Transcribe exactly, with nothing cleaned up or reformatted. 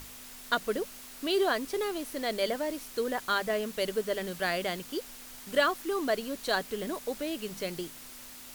అప్పుడు, మీరు అంచనా వేసిన నెలవారీ స్థూల ఆదాయం పెరుగుదలను వ్రాయడానికి గ్రాఫ్లు మరియు చార్టులను ఉపయోగించండి.